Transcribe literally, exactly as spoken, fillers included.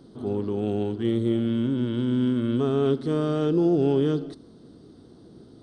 قلوبهم ما كانوا يكتبون